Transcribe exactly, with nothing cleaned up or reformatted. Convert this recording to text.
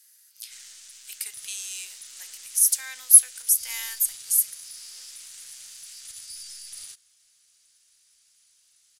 It could be like an external circumstance, like the